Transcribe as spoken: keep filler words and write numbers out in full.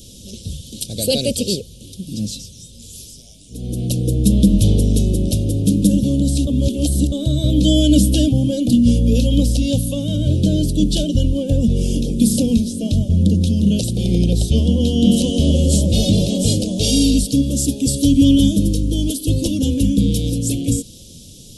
A Suerte, chiquillo. Gracias. Perdona si yo ando en este momento, pero me hacía falta escuchar de nuevo, aunque sea un instante, tu respiración. Disculpa, sé que estoy violando nuestro juramento. Sé que